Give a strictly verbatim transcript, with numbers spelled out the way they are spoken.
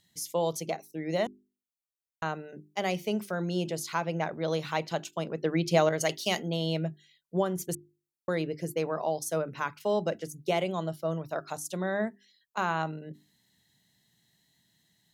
useful to get through this. Um, and I think for me, just having that really high touch point with the retailers, I can't name one specific story because they were all so impactful, but just getting on the phone with our customer, um,